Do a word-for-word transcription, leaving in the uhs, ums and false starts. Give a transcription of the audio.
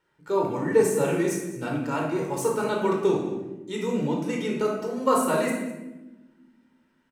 ಈಗ ಒಳ್ಳೆ ಸರ್ವಿಸ್ ನನ್ ಕಾರ್ಗೆ ಹೊಸತನ್ನ ಕೊಡ್ತು. ಇದು ಮೊದ್ಲಿಗಿಂತ ತುಂಬಾ ಸಲೀಸ್